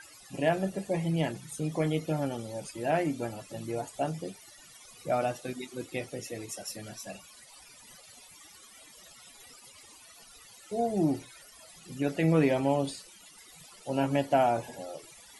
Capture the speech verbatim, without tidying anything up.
Realmente fue genial. Cinco añitos en la universidad y bueno, aprendí bastante y ahora estoy viendo qué especialización hacer. Uh, yo tengo, digamos, unas metas eh,